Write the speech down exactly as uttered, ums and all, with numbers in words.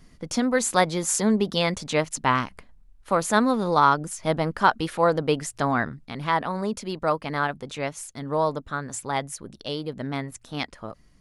the timber sledges soon began to drift back, for some of the logs had been cut before the big storm and had only to be broken out of the drifts and rolled upon the sleds with the aid of the men's cant hook.